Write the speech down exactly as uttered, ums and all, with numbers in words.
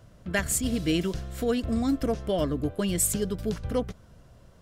Darcy Ribeiro foi um antropólogo conhecido por propor